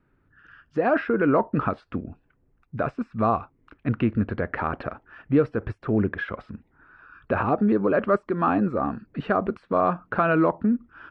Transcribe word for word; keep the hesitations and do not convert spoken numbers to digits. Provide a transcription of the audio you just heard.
Sehr schöne Locken hast du. Das ist wahr, entgegnete der Kater, wie aus der Pistole geschossen. Da haben wir wohl etwas gemeinsam. Ich habe zwar keine Locken,